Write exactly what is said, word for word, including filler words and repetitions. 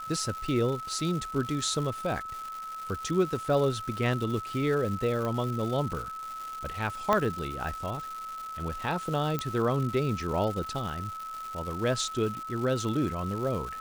This appeal seemed to produce some effect, for two of the fellows began to look here and there among the lumber, but half-heartedly, I thought, and with half an eye to their own danger all the time, while the rest stood irresolute on the road.